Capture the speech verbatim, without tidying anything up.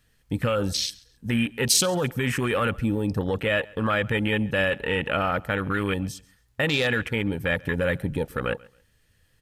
because the it's so like visually unappealing to look at, in my opinion, that it uh, kind of ruins any entertainment factor that I could get from it.